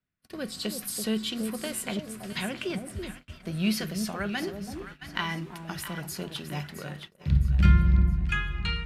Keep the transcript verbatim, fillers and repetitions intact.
It's just searching for this, and apparently it's the use of a Saruman, and I started searching that word.